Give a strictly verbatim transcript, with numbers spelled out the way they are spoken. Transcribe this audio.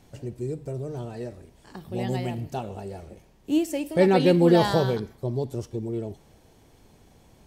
Le pidió perdón a Gayarre, a Julián monumental Gayarre. Y se hizo Pena una película... que murió joven, como otros que murieron.